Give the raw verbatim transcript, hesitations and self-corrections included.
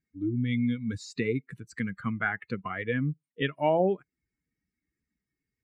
looming mistake that's going to come back to bite him. It all